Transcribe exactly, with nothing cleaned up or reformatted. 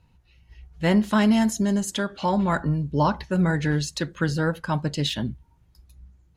Then Finance Minister Paul Martin blocked the mergers to preserve competition.